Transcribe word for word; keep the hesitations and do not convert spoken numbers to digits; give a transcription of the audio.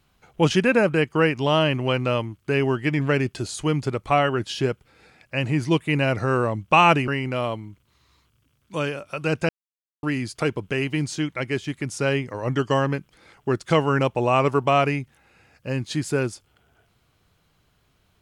Well, she did have that great line when um, they were getting ready to swim to the pirate ship, and he's looking at her um, body wearing um, like uh, that that type of bathing suit, I guess you can say, or undergarment, where it's covering up a lot of her body, and she says,